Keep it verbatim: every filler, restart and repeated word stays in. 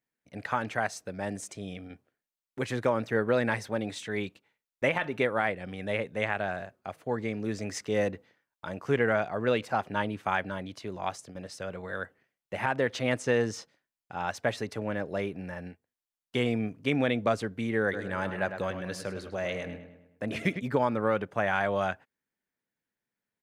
In contrast to the men's team, which is going through a really nice winning streak, they had to get right. I mean, they they had a, a four-game losing skid, uh, included a, a really tough ninety-five ninety-two loss to Minnesota, where they had their chances, uh, especially to win it late, and then game game-winning buzzer beater, you know, ended up going Minnesota's way, and then you, you go on the road to play Iowa.